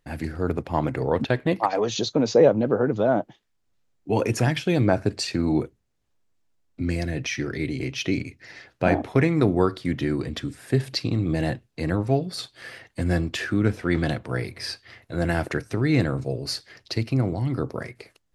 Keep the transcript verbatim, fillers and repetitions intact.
Have you heard of the Pomodoro technique? I was just going to say, I've never heard of that. Well, it's actually a method to manage your A D H D by Oh, putting the work you do into fifteen minute intervals and then two to three minute breaks. And then after three intervals, taking a longer break.